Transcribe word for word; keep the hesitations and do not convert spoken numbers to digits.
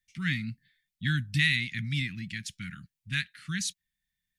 spring, your day immediately gets better. That crisp